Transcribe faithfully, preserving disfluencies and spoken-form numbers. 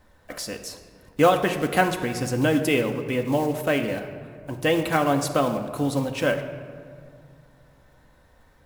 Brexit. The Archbishop of Canterbury says a no deal would be a moral failure, and Dame Caroline Spelman calls on the Church